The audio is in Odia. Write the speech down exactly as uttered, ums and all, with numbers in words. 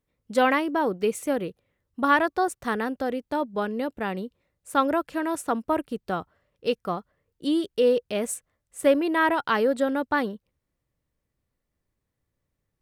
ଜଣାଇବା ଉଦ୍ଦେଶ୍ୟରେ ଭାରତ ସ୍ଥାନାନ୍ତରିତ ବନ୍ୟପ୍ରାଣୀ ସଂରକ୍ଷଣ ସମ୍ପର୍କିତ ଏକ ଇ ଏ ଏସ୍ ସେମିନାର ଆୟୋଜନ ପାଇଁ